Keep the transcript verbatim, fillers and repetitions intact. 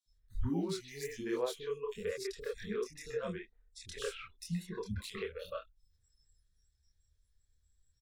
রোজ জিনিস দেওয়ার জন্য প্যাকেটটা ফেরত দিতে হবে, সেটা সত্যি দুঃখের ব্যাপার।